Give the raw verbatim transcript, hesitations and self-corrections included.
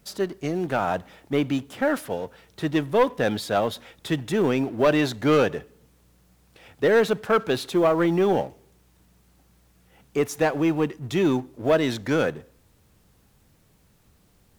trusted in God may be careful to devote themselves to doing what is good. There is a purpose to our renewal. It's that we would do what is good.